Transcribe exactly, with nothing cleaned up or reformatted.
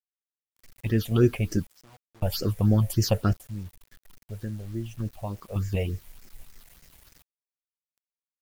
It is located southwest of the Monte Sabatini, within the Regional Park of Veii.